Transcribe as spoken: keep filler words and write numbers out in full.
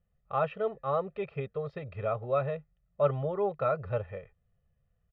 आश्रम आम के खेतों से घिरा हुआ है और मोरों का घर है।